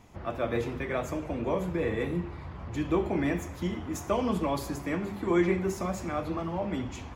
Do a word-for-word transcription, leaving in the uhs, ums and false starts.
através de integração com GovBR, de documentos que estão nos nossos sistemas e que hoje ainda são assinados manualmente.